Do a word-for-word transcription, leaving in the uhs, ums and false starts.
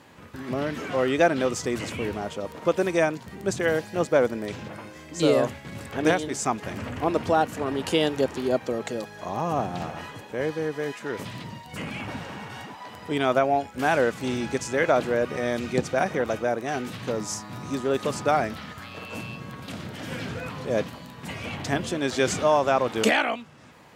Learn, or you got to know the stages for your matchup. But then again, Mister Eric knows better than me. So yeah. I there mean, has to be something. On the platform, you can get the up throw kill. Ah, very, very, very true. Well, you know, that won't matter if he gets his air dodge red and gets back here like that again, because he's really close to dying. Yeah, tension is just, oh, that'll do it. Get him!